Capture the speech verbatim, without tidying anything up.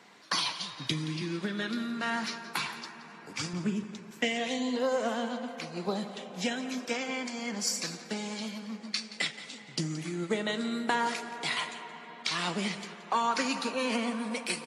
Do you remember when we fell in love? We were young and innocent then. Do you remember how it all began? It